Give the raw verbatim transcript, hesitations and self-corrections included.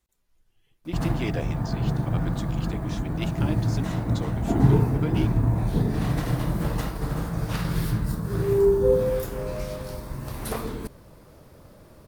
Nicht in jeder Hinsicht, aber bezüglich der Geschwindigkeit sind Flugzeuge Vögeln überlegen.